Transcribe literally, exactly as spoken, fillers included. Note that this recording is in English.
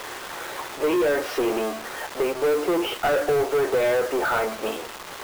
They are sailing. The British are over there behind me.